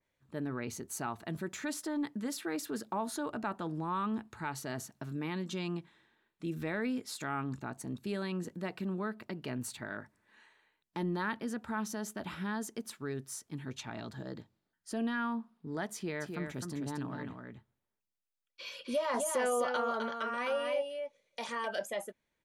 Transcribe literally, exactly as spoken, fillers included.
than the race itself. And for Tristan, this race was also about the long process of managing the very strong thoughts and feelings that can work against her. And that is a process that has its roots in her childhood. So now, let's hear, let's hear from, Tristan from Tristan Van Ord. Yeah, yeah so, so um, um, I have obsessive